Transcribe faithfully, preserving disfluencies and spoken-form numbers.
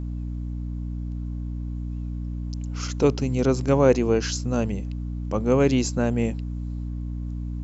что ты не разговариваешь с нами поговори с нами